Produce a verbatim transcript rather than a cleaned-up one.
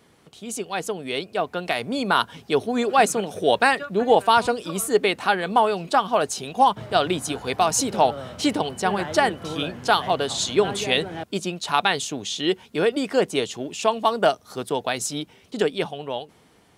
提醒外送员要更改密码，也呼吁外送的伙伴，如果发生疑似被他人冒用账号的情况，要立即回报系统，系统将会暂停账号的使用权，一经查办属实，也会立刻解除双方的合作关系。记者叶宏荣。